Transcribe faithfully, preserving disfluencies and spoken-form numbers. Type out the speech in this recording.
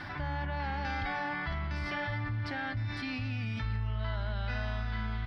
Tara senjanji nyulang